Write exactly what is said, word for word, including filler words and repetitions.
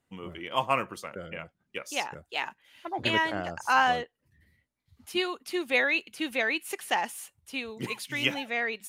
movie. A hundred percent. Yeah. Yes. Yeah. Yeah. yeah. I don't give and, a pass, uh, but... to to very to varied success, to extremely yeah. varied